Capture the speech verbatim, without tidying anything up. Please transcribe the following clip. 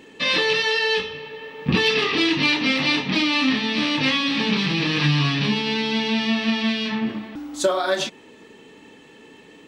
So as you